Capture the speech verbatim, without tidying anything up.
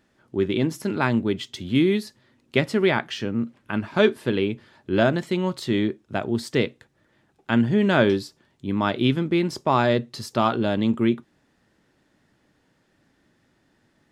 with instant language to use, get a reaction, and hopefully learn a thing or two that will stick. And who knows, you might even be inspired to start learning Greek.